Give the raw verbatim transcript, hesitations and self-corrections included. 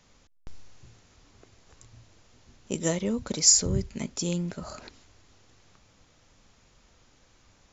игорек рисует на деньгах